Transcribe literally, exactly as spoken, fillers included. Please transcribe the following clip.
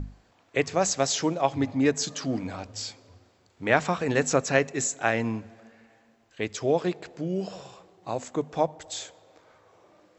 Etwas, was schon auch mit mir zu tun hat. Mehrfach in letzter Zeit ist ein Rhetorikbuch aufgepoppt